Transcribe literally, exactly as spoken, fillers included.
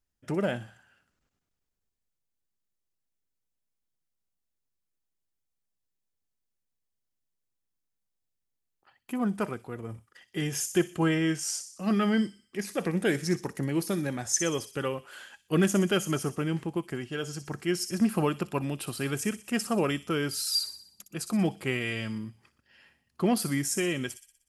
Altura. Qué bonito recuerdo. Este, pues, oh, no me, es una pregunta difícil porque me gustan demasiados, pero honestamente hasta me sorprendió un poco que dijeras ese porque es, es mi favorito por muchos. Y decir que es favorito es, es como que, ¿cómo se dice en español?